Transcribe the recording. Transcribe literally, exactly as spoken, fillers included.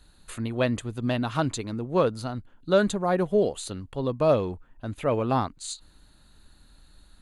And he went with the men a-hunting in the woods, and learned to ride a horse, and pull a bow, and throw a lance.